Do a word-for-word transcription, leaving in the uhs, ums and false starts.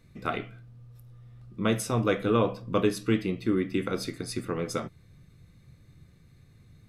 type. Might sound like a lot, but it's pretty intuitive, as you can see from example.